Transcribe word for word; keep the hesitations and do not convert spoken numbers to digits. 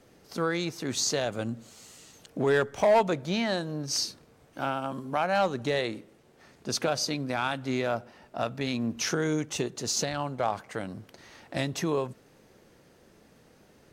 three through seven, where Paul begins um, right out of the gate discussing the idea of being true to, to sound doctrine and to